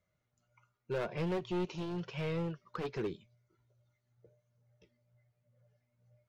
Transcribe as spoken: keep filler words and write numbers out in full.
The energy team came quickly.